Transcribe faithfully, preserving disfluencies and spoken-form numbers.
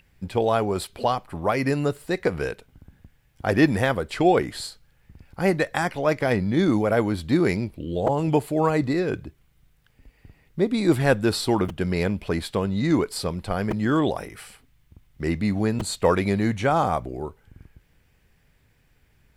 until I was plopped right in the thick of it. I didn't have a choice. I had to act like I knew what I was doing long before I did. Maybe you've had this sort of demand placed on you at some time in your life. Maybe when starting a new job, or